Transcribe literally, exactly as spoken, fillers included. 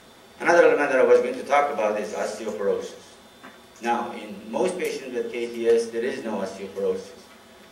Another element that I was going to talk about is osteoporosis. Now, in most patients with K T S, there is no osteoporosis.